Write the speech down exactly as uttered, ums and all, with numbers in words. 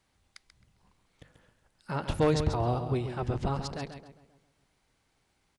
At VoicePower we have a vast ex